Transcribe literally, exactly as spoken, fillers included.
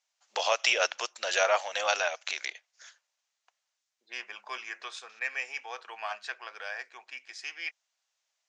बहुत ही अद्भुत नजारा होने वाला है आपके लिए। जी बिल्कुल, ये तो सुनने में ही बहुत रोमांचक लग रहा है, क्योंकि किसी भी